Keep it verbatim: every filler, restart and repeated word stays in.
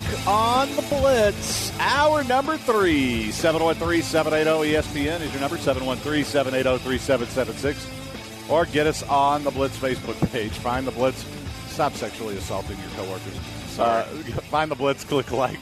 On the blitz, hour number three. seven one three, seven eight zero, E S P N is your number, seven one three, seven eight zero, three seven seven six. Or get us on the Blitz Facebook page. Find the Blitz. Stop sexually assaulting your coworkers. Uh, find the Blitz, click like.